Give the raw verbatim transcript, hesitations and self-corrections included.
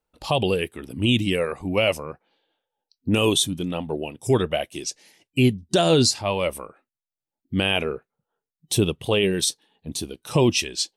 public or the media or whoever knows who the number one quarterback is. It does, however, matter to the players and to the coaches